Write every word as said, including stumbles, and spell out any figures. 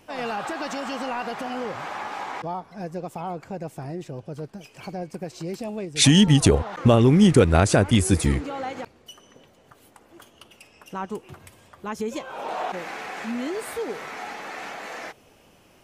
对了，这个球就是拉的中路。 哇，呃，这个法尔克的反手或者他的这个斜线位置。十一比九，马龙逆转拿下第四局。拉住，拉斜线，匀速。